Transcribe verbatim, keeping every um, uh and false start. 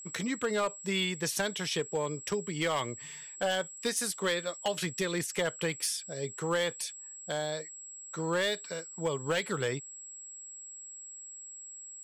Can you bring up the, the censorship on Toby Young? Uh, this is great. Obviously, Daily Skeptics, uh, great, uh, great, uh, well, regularly.